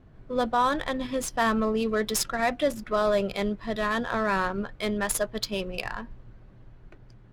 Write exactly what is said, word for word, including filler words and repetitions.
Laban and his family were described as dwelling in Padan Aram in Mesopotamia.